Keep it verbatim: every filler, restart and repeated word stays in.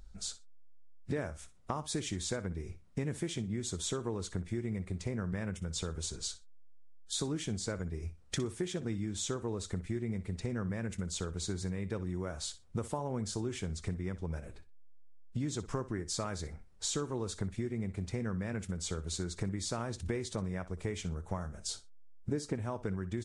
Dev Ops Issue seventy, Inefficient Use of Serverless Computing and Container Management Services. Solution seventy, to efficiently use serverless computing and container management services in A W S, the following solutions can be implemented. Use appropriate sizing. Serverless computing and container management services can be sized based on the application requirements. This can help in reducing